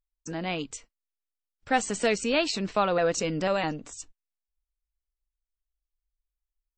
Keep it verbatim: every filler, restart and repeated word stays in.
two thousand eight. Press Association follower at Indo Ents.